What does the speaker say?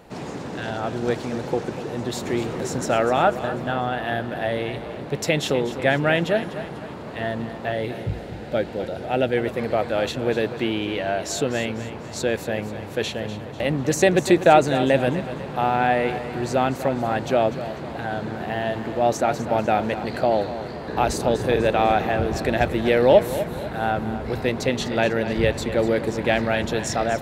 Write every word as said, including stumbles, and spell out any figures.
Uh, I've been working in the corporate industry since I arrived, and now I am a potential game ranger and a boat builder. I love everything about the ocean, whether it be uh, swimming, surfing, fishing. In December two thousand eleven, I resigned from my job, um, and whilst out in Bondi I met Nicole. I told her that I was going to have the year off um, with the intention later in the year to go work as a game ranger in South Africa.